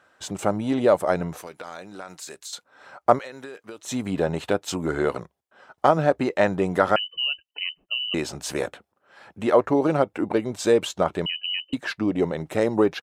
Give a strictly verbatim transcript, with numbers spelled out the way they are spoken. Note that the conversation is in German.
dessen Familie auf einem feudalen Landsitz. Am Ende wird sie wieder nicht dazugehören. Unhappy Ending garantiert lesenswert. Die Autorin hat übrigens selbst nach dem Musikstudium in Cambridge